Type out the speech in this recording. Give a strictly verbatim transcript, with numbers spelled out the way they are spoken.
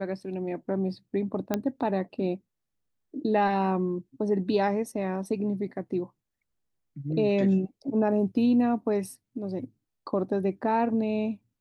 la gastronomía para mí es súper importante para que la, mm, pues el viaje sea significativo. Ujú, que- Em, en Argentina, pues, no sé, cortes de carne,